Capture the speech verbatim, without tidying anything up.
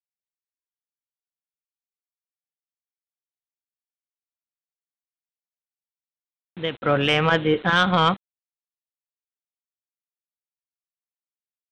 De problemas de... Ajá.